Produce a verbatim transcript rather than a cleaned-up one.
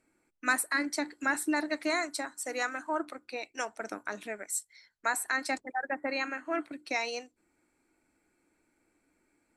Más ancha, más larga que ancha sería mejor porque, no, perdón, al revés. Más ancha que larga sería mejor porque ahí en-